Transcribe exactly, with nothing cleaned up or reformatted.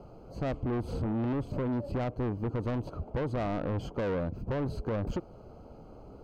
C plus mnóstwo inicjatyw wychodzących poza szkołę w Polskę.